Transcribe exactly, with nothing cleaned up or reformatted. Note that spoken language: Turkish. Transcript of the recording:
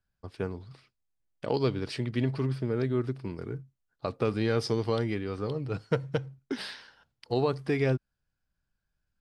falan olur. Ya olabilir. Çünkü bilim kurgu filmlerinde gördük bunları. Hatta dünya sonu falan geliyor o zaman da. O vakte